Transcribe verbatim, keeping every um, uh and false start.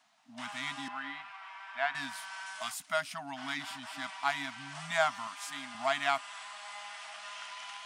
with Andy Reid, that is a special relationship I have never seen right after.